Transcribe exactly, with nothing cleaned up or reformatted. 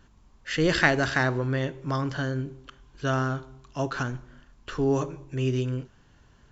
She had have mounted the Orkan to meeting